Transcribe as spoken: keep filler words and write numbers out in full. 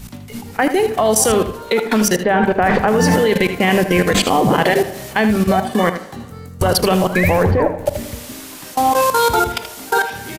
I think also it comes down to the fact I wasn't really a big fan of the original Aladdin. I'm much more, that's what I'm looking forward to.